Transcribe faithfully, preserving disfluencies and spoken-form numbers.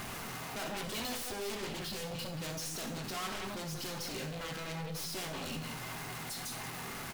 But McGinnis later became convinced that MacDonald was guilty of murdering his family.